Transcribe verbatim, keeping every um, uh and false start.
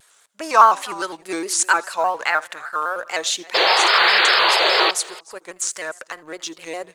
"Be off, you little goose," I called after her as she passed on towards the house with quickened step and rigid head.